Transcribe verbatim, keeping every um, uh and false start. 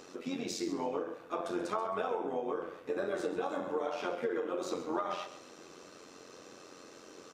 the P V C roller up to the top metal roller, and then there's another brush up here. You'll notice a brush